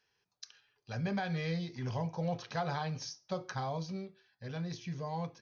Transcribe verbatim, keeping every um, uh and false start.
La même année, il rencontre Karl-Heinz Stockhausen et l'année suivante,